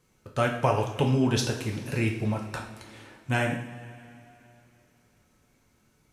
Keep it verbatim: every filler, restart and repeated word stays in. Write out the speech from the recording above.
tai palottomuudestakin riippumatta. Näin